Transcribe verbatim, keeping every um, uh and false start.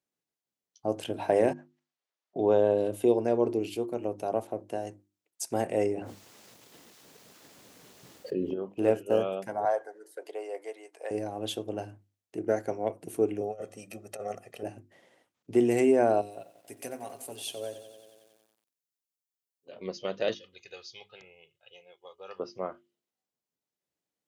قطر الحياة، وفي أغنية برضه للجوكر لو تعرفها بتاعة اسمها آية. اللي هي الجوكر بتاعة آه، كالعادة بالفجرية جريت آية على شغلها، تبيع كام عقد فل ووقت يجيبوا تمن أكلها. دي اللي هي بتتكلم عن أطفال الشوارع. لا ما سمعتهاش قبل كده، بس ممكن يعني أبقى أجرب أسمعها.